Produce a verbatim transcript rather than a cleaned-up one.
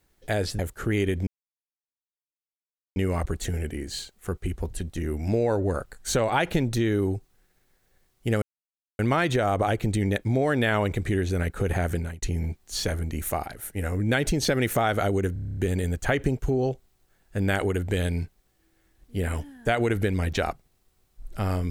as have created new opportunities for people to do more work. So I can do, you know, in my job, I can do net more now in computers than I could have in nineteen seventy-five. You know, in nineteen seventy-five, I would have been in the typing pool, and that would have been, you know, that would have been my job. Um,